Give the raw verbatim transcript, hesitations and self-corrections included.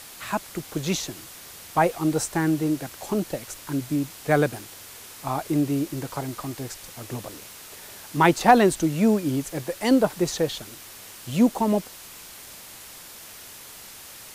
have to position by understanding that context and be relevant uh, in the in the current context uh, globally. My challenge to you is, at the end of this session, you come up